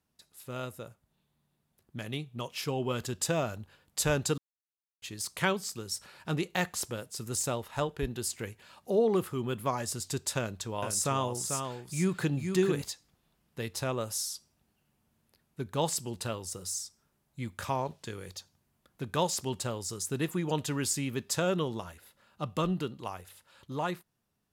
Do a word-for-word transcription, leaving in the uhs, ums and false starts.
further. Many, not sure where to turn, turn to coaches, counsellors, and the experts of the self-help industry, all of whom advise us to turn to ourselves. To ourselves. You can you do can... it, they tell us. The gospel tells us you can't do it. The gospel tells us that if we want to receive eternal life, abundant life, life